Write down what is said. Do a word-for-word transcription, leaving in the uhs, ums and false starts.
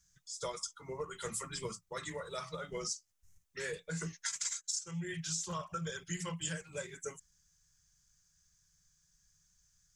starts to come over to confront us. He goes, Waggy, what are you laughing at? I goes, mate, somebody just slapped a bit of beef up your head like it's a